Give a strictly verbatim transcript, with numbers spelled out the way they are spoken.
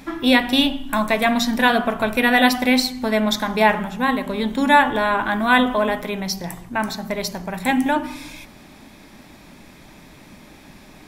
Y aquí, aunque hayamos entrado por cualquiera de las tres, podemos cambiarnos, ¿vale? Coyuntura, la anual o la trimestral. Vamos a hacer esta, por ejemplo.